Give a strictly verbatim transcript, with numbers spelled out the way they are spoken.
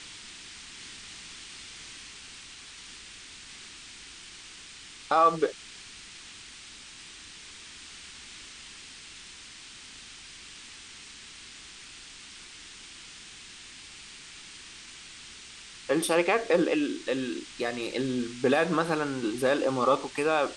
اه ب... الشركات ال... ال... ال... يعني البلاد مثلا زي الامارات وكده